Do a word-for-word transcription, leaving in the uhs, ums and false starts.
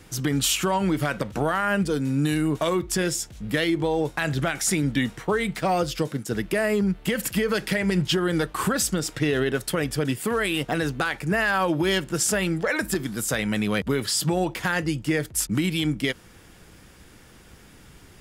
It's been strong. We've had the brand new Otis, Gable, and Maxime Dupri cards drop into the game. Gift Giver came in during the Christmas period of twenty twenty-three and is back now with the same, relatively the same anyway, with small candy gifts, medium gifts,